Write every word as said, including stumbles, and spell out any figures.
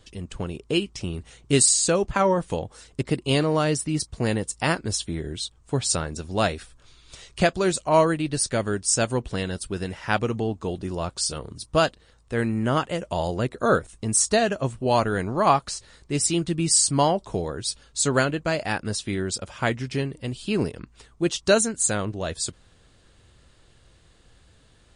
in twenty eighteen is so powerful it could analyze these planets' atmospheres for signs of life. Kepler's already discovered several planets with inhabitable Goldilocks zones, but they're not at all like Earth. Instead of water and rocks, they seem to be small cores surrounded by atmospheres of hydrogen and helium, which doesn't sound life-supporting.